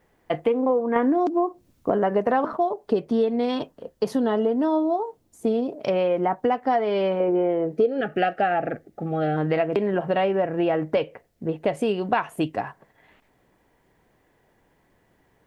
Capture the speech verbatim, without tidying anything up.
Tengo una Lenovo con la que trabajo, que tiene, es una Lenovo, ¿sí? Eh, la placa de, tiene una placa como de, de la que tienen los drivers Realtek, ¿viste? Así, básica.